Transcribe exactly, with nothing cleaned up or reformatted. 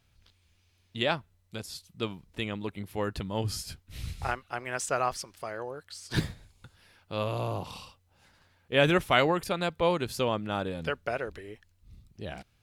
Yeah, that's the thing I'm looking forward to most. I'm I'm gonna set off some fireworks. Oh, yeah. Are there fireworks on that boat? If so, I'm not in. There better be. Yeah.